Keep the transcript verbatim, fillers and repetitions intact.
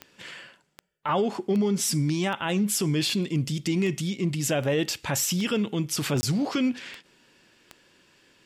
Auch um uns mehr einzumischen in die Dinge, die in dieser Welt passieren und zu versuchen,